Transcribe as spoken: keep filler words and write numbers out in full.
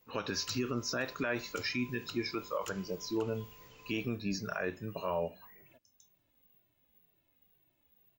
protestieren zeitgleich verschiedene Tierschutzorganisationen gegen diesen alten Brauch.